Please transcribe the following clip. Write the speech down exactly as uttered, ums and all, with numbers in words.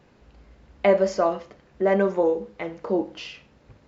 Eversoft Lenovo and Coach